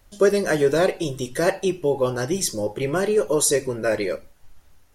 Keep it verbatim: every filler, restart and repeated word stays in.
Pueden ayudar indicar hipogonadismo primario o secundario.